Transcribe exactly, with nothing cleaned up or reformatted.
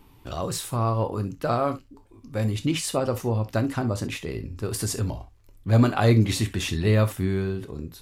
rausfahre und da, wenn ich nichts weiter vorhabe, dann kann was entstehen. So ist das immer. Wenn man eigentlich sich ein bisschen leer fühlt und